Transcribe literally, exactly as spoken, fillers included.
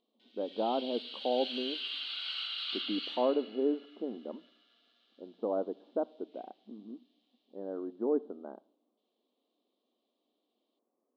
that God has called me to be part of His kingdom, and so I've accepted that, mm-hmm. and I rejoice in that.